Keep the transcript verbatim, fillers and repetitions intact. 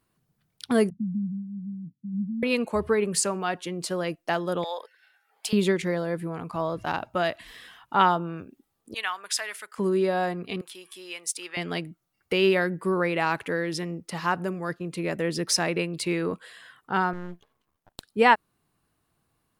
like incorporating so much into like that little teaser trailer, if you want to call it that. But um you know, I'm excited for Kaluuya and, and Kiki and Steven. Like, they are great actors, and to have them working together is exciting too. Um yeah